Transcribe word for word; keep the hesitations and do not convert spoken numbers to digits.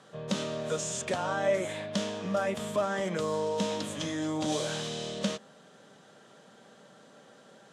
The sky, my final view.